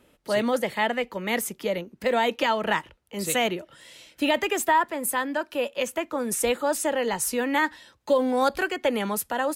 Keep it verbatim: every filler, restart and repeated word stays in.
Podemos sí. dejar de comer si quieren, pero hay que ahorrar, en sí. serio. Fíjate que estaba pensando que este consejo se relaciona con otro que tenemos para